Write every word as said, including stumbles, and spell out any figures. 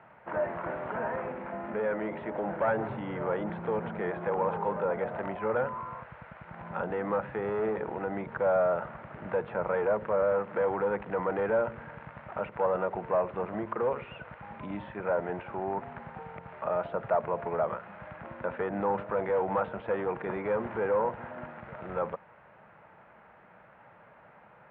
Bé, amics i companys i veïns tots que esteu a l'escolta d'aquesta emissora, anem a fer una mica de xerrera per veure de quina manera es poden acoplar els dos micros i si realment surt acceptable el programa. De fet, no us prengueu massa en sèrio el que diguem, però...